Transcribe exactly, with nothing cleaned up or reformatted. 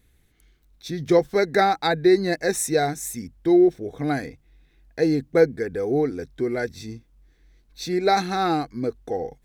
Tsidzɔƒe gã aɖee nye esia si towo ƒo xlãe eye kpe geɖewo le to la dzi. Tsi la hã me kɔ.